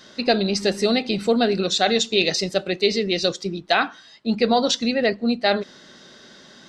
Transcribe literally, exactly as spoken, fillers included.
Pubblica amministrazione che in forma di glossario spiega, senza pretese di esaustività, in che modo scrivere alcuni termini